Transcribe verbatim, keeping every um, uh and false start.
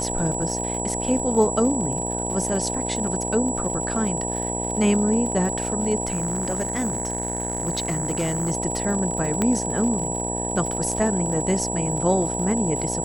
sex purpose is capable only of a satisfaction of its own proper kind, namely that from the attainment of an end, which end again is determined by reason only, notwithstanding that this may involve many a disappointment.